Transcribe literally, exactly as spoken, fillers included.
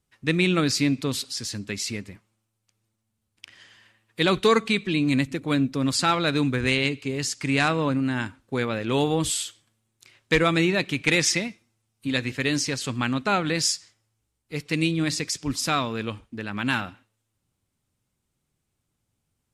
de mil novecientos sesenta y siete. El autor Kipling en este cuento nos habla de un bebé que es criado en una cueva de lobos, pero a medida que crece, y las diferencias son más notables, este niño es expulsado de, lo, de la manada.